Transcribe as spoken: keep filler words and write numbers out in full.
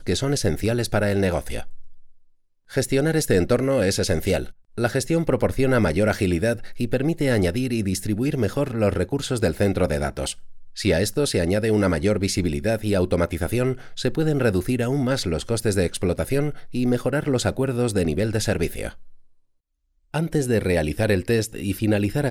que son esenciales para el negocio. Gestionar este entorno es esencial. La gestión proporciona mayor agilidad y permite añadir y distribuir mejor los recursos del centro de datos. Si a esto se añade una mayor visibilidad y automatización, se pueden reducir aún más los costes de explotación y mejorar los acuerdos de nivel de servicio. Antes de realizar el test y finalizar